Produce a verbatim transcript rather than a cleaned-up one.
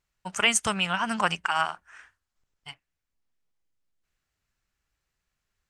브레인스토밍을 하는 거니까. 네.